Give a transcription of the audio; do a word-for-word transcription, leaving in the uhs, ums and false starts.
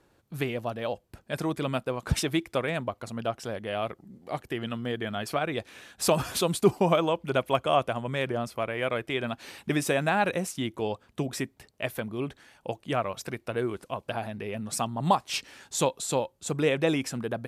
vevade upp. Jag tror till och med att det var kanske Viktor Enbacka som i dagsläget är aktiv inom medierna i Sverige som, som stod och höll upp det där plakatet. Han var medieansvarig i Jaro i tiderna. Det vill säga när S J K tog sitt F M-guld och Jaro strittade ut, allt det här hände i en och samma match, så, så, så blev det liksom det där